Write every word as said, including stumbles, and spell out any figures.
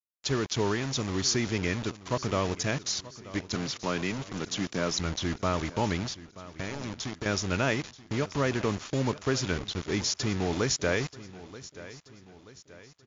Territorians on the receiving end of crocodile attacks, victims flown in from the two thousand two Bali bombings, and in two thousand eight he operated on former President of East Timor-Leste,